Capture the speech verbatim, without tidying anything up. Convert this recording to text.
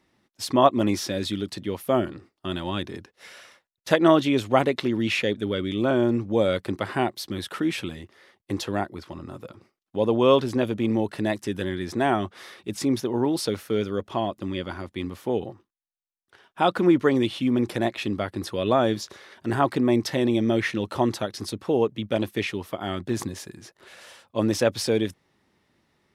Smart Money says you looked at your phone. I know I did. Technology has radically reshaped the way we learn, work, and perhaps, most crucially, interact with one another. While the world has never been more connected than it is now, it seems that we're also further apart than we ever have been before. How can we bring the human connection back into our lives, and how can maintaining emotional contact and support be beneficial for our businesses? On this episode of